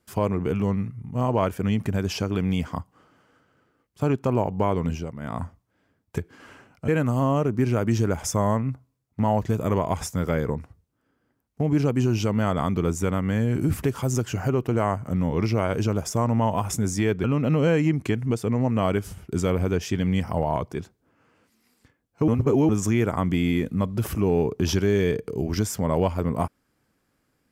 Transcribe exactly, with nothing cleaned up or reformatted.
فارمر بيقول لهم ما بعرف انه يمكن هذه الشغله منيحه. صاروا يطلعوا ببعضهم الجماعه. غير نهار بيرجع بيجي الحصان معه ثلاث اربع احصنه غيرهم. مو بيرجع بيجي الجماعه اللي عنده للزلمه افلك حظك شو حلو طلع انه رجع اجى الحصان ومعه احصنه زياده. قال لهم انه ايه يمكن بس انه ما بنعرف اذا هذا الشيء منيح او عاطل. هو بقى صغير عم بينظف له اجريه وجسمه لواحد من الأحصنة